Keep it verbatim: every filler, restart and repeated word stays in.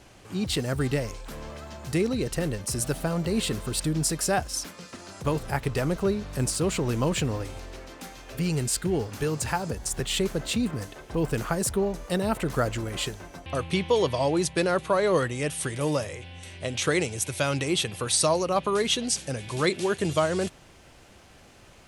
each and every day. Daily attendance is the foundation for student success, both academically and social-emotionally. Being in school builds habits that shape achievement both in high school and after graduation. Our people have always been our priority at Frito-Lay, and training is the foundation for solid operations and a great work environment.